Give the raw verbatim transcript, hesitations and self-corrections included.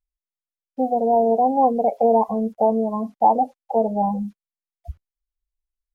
Su verdadero nombre era Antonio González Cordón.